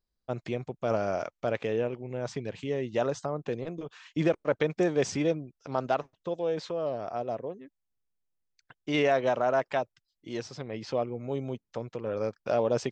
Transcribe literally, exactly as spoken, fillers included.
tiempo para, para que haya alguna sinergia y ya la estaban teniendo. Y de repente deciden mandar todo eso a, a la roña y agarrar a Kat. Y eso se me hizo algo muy, muy tonto, la verdad. Ahora sí